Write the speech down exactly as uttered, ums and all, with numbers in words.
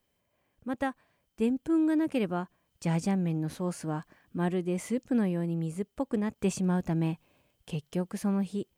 また、でんぷんがなければ、ジャージャン麺のソースはまるでスープのように水っぽくなってしまうため、結局その日、